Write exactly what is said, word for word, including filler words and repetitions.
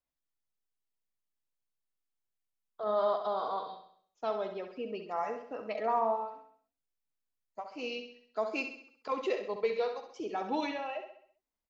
Ờ, ờ, ờ, ờ. Xong rồi nhiều khi mình nói sợ mẹ lo ấy. Có khi có khi câu chuyện của mình nó cũng chỉ là vui thôi ấy.